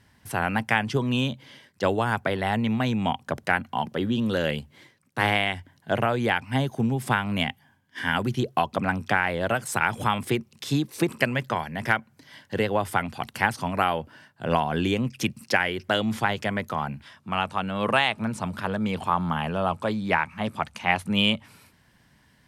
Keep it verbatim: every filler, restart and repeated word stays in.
สถานการณ์ช่วงนี้จะว่าไปแล้วนี่ไม่เหมาะกับการออกไปวิ่งเลยแต่เราอยากให้คุณผู้ฟังเนี่ยหาวิธีออกกำลังกายรักษาความฟิตคีปฟิตกันไว้ก่อนนะครับเรียกว่าฟังพอดแคสต์ของเราหล่อเลี้ยงจิตใจเติมไฟกันไปก่อนมาราธอนแรกนั้นสำคัญและมีความหมายแล้วเราก็อยากให้พอดแคสต์นี้